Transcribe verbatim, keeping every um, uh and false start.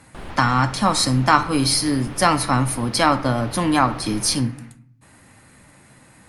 达跳神大会是藏传佛教的重要节庆。